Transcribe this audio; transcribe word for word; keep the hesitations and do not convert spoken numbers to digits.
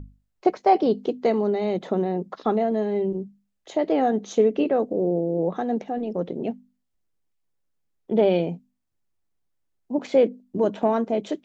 특색이 있기 때문에 저는 가면은 최대한 즐기려고 하는 편이거든요. 네. 혹시 뭐 저한테